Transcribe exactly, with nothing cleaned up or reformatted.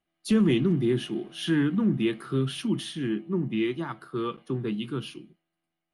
尖尾弄蝶属是弄蝶科竖翅弄蝶亚科中的一个属。